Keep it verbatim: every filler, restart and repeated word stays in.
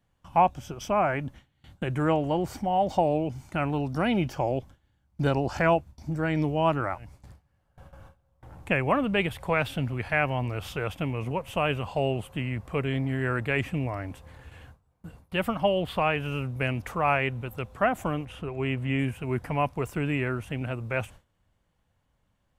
opposite side, they drill a little small hole, kind of a little drainage hole, that'll help drain the water out. Okay, one of the biggest questions we have on this system is what size of holes do you put in your irrigation lines? Different hole sizes have been tried, but the preference that we've used, that we've come up with through the years, seem to have the best.